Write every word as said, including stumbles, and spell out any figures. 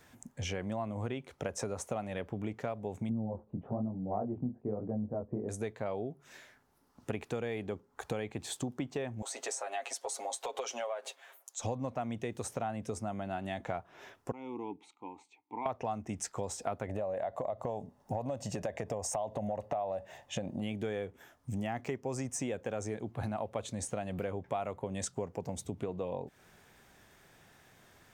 že Milan Uhrík, predseda strany Republika, bol v minulosti členom mládežníckej organizácie es dé ká ú, pri ktorej, do ktorej keď vstúpite, musíte sa nejakým spôsobom stotožňovať s hodnotami tejto strany, to znamená nejaká proeurópskosť, proatlantickosť a tak ďalej. Ako, ako hodnotíte takéto salto mortále, že niekto je v nejakej pozícii a teraz je úplne na opačnej strane brehu, pár rokov neskôr potom vstúpil do...